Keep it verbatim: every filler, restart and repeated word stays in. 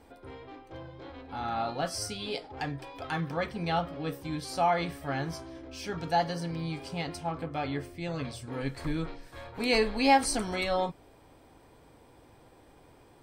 Uh, let's see. I'm I'm breaking up with you. Sorry, friends. Sure, but that doesn't mean you can't talk about your feelings, Roku. We we have some real